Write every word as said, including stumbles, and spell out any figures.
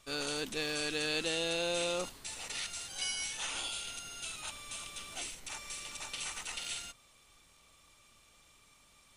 Uh, da, da, da.